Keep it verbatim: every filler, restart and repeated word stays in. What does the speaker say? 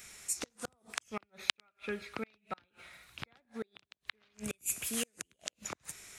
developed from the structures created by Dudley during this period.